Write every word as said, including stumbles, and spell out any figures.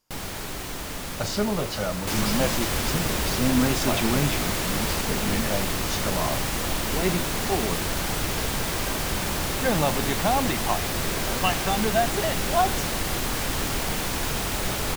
A similar term was in the message particularly same race situation that you and still are. Waiting forward. You're in love with your comedy partner. Like thunder, that's it. What?